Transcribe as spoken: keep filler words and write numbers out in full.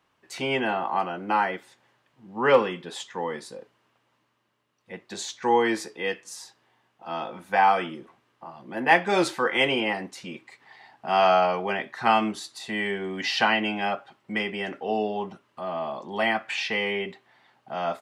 patina on a knife really destroys it. It destroys its uh, value. Um, and that goes for any antique. Uh, when it comes to shining up maybe an old uh, lampshade, uh,